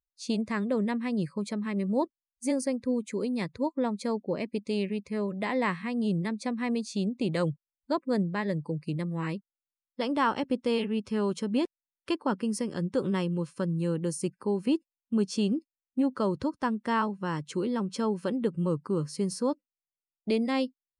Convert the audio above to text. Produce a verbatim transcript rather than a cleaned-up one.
chín tháng đầu năm hai nghìn không trăm hai mươi mốt, riêng doanh thu chuỗi nhà thuốc Long Châu của ép pê tê Retail đã là hai nghìn năm trăm hai mươi chín tỷ đồng, gấp gần ba lần cùng kỳ năm ngoái. Lãnh đạo ép pê tê Retail cho biết, kết quả kinh doanh ấn tượng này một phần nhờ đợt dịch Covid mười chín, nhu cầu thuốc tăng cao và chuỗi Long Châu vẫn được mở cửa xuyên suốt. Đến nay,